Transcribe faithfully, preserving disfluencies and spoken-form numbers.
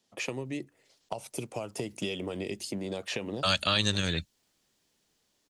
Akşama bir after party ekleyelim hani etkinliğin akşamına. A- aynen öyle.